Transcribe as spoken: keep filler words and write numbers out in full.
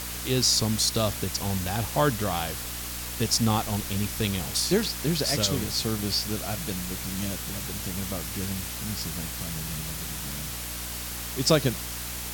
is some stuff that's on that hard drive that's not on anything else. There's there's so, actually a service that I've been looking at that I've been thinking about getting. Let me see if I can find the name of it again. It's like a